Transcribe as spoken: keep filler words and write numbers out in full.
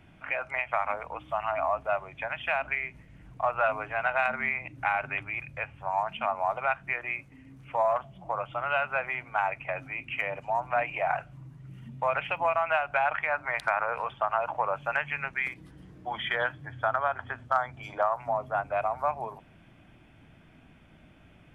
خیلی از محورهای استانهای آذربایجان شرقی، آذربایجان غربی، اردبیل، اصفهان، چهارمحال بختیاری، فارس، خراسان رضوی، مرکزی، کرمان و یزد. بارش باران در برخی از محورهای استانهای خراسان جنوبی، بوشهر، سیستان و بلوچستان، گیلان، مازندران و هرمز